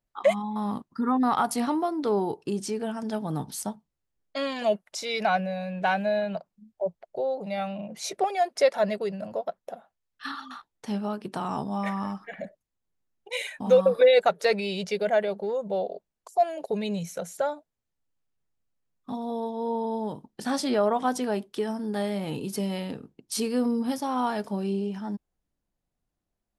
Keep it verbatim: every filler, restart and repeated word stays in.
아, 그러면 아직 한 번도 이직을 한 적은 없어? 음, 없지, 나는. 나는 없고, 그냥 십오 년째 다니고 있는 것 같아. 대박이다. 와, 너는 와. 왜 갑자기 이직을 하려고? 뭐, 큰 고민이 있었어? 어, 사실 여러 가지가 있긴 한데, 이제 지금 회사에 거의 한